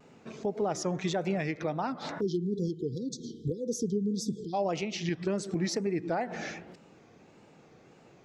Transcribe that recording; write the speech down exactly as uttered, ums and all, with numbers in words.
população que já vinha reclamar, hoje é muito recorrente, Guarda Civil Municipal, agente de trânsito, Polícia Militar,